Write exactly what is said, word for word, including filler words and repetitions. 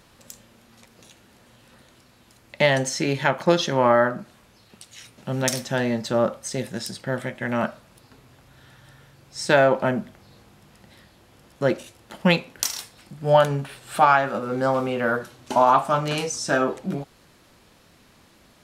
and see how close you are. I'm not going to tell you until I see if this is perfect or not. So I'm like zero point one five of a millimeter off on these. So